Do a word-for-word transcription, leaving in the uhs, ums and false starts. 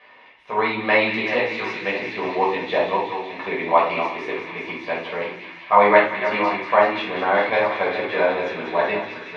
Three major tips you're submitted to awards in general, including why he specifically keeps entering. How he went from teaching French in America to photojournalism and weddings.